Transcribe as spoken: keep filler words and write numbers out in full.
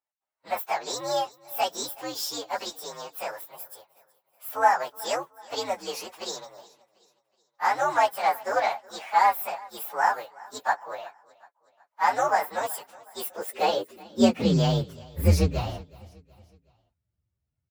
Наставление, содействующее обретению целостности. Слава тел принадлежит времени. Оно мать раздора и хаоса, и славы, и покоя. Оно возносит, испускает и окрыляет, зажигает.